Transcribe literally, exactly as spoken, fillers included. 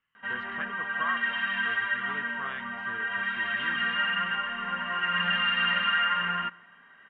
There's kind of a problem, whereas if you're really trying to pursue music,